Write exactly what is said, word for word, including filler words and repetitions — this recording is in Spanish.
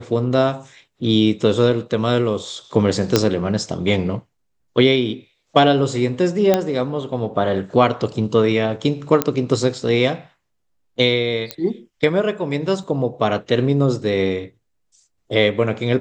funda y todo eso del tema de los comerciantes alemanes también, ¿no? Oye, y para los siguientes días, digamos como para el cuarto, quinto día, quinto, cuarto, quinto, sexto día, eh, Sí. ¿qué me recomiendas como para términos de, eh, bueno, aquí en el